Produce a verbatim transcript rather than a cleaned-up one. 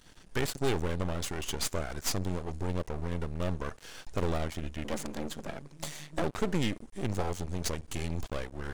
Basically, a randomizer is just that. It's something that will bring up a random number that allows you to do different things with that. Now, it could be involved in things like gameplay, where